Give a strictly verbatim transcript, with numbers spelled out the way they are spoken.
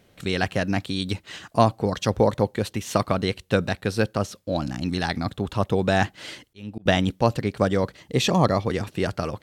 vélekednek így. A korcsoportok közti szakadék többek között az online világnak tudható be. Én Gubányi Patrik vagyok, és arra, hogy a fiatalok